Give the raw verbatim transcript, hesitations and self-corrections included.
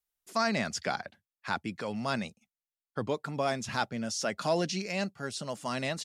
Finance Guide, Happy Go Money. Her book combines happiness psychology and personal finance